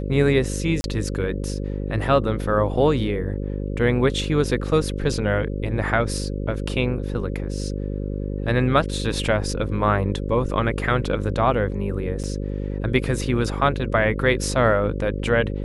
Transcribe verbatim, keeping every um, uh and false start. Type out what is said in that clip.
Neleus seized his goods and held them for a whole year, during which he was a close prisoner in the house of King Phylacus, and in much distress of mind, both on account of the daughter of Neleus, and because he was haunted by a great sorrow that dread